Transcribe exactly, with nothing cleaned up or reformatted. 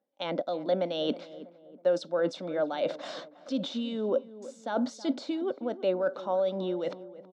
and eliminate those words from your life. Did you substitute what they were calling you with